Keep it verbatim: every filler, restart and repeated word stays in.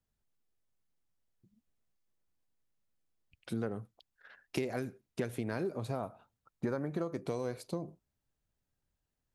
Claro. Que al, que al final, o sea, yo también creo que todo esto